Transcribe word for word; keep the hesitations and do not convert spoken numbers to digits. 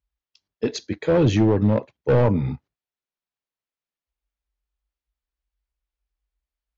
It's because you were not born.